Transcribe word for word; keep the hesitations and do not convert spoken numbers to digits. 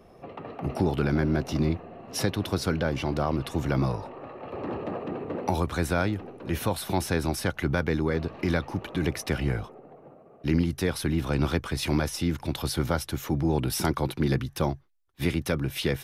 Au cours de la même matinée, sept autres soldats et gendarmes trouvent la mort. En représailles, les forces françaises encerclent Bab el-Oued et la coupent de l'extérieur. Les militaires se livrent à une répression massive contre ce vaste faubourg de cinquante mille habitants, véritable fief